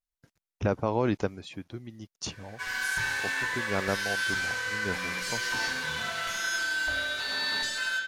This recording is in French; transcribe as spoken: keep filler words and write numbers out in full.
La parole est à Monsieur Dominique Tian, pour soutenir l'amendement numéro cent six.